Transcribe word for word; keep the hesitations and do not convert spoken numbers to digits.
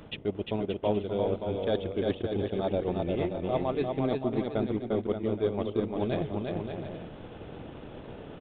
și pe butonul de pauză în ceea ce privește funcționarea României. Am ales China public pentru că vorbim de măsuri bune.